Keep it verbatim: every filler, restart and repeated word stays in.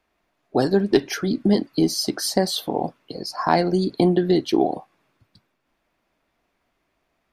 Whether the treatment is successful is highly individual.